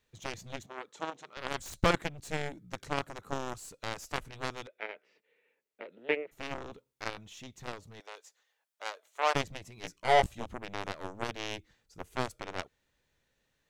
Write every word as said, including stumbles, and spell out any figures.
is Jason Newsmore at Taunton, and I've spoken to the clerk of the course, uh, Stephanie Leonard at, at Lingfield, and she tells me that uh, Friday's meeting is off. You'll probably know that already, so the first bit of that